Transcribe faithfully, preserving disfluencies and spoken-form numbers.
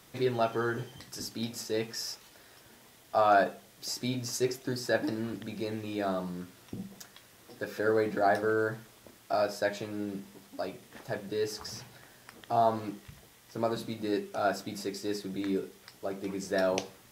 Champion Leopard, it's a speed six. Uh, speed six through seven begin the um, the fairway driver uh, section, like type discs. Um, some other speed di uh, speed six discs would be like the Gazelle,